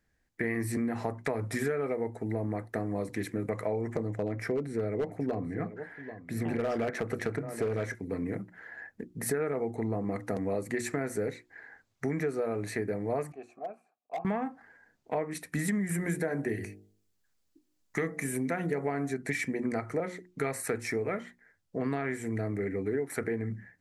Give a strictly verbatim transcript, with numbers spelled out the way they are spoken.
Benzinli, hatta dizel araba kullanmaktan vazgeçmez. Bak, Avrupa'nın falan çoğu dizel araba kullanmıyor. Bizimkiler hala çatır çatır dizel araç kullanıyor. Dizel araba kullanmaktan vazgeçmezler. Bunca zararlı şeyden vazgeçmez. Ama abi işte bizim yüzümüzden değil. Gökyüzünden yabancı dış minnaklar gaz saçıyorlar. Onlar yüzünden böyle oluyor. Yoksa benim